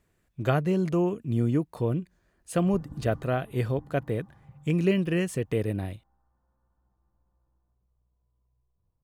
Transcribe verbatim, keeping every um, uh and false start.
ᱜᱟᱫᱮᱞ ᱫᱚ ᱱᱤᱭᱩᱤᱭᱚᱨᱠ ᱠᱷᱚᱱ ᱥᱟᱹᱢᱩᱫ ᱡᱟᱛᱨᱟ ᱮᱦᱚᱵ ᱠᱟᱛᱮᱫ ᱤᱝᱞᱮᱱᱰ ᱨᱮ ᱥᱮᱴᱮᱨ ᱮᱱᱟᱭ ᱾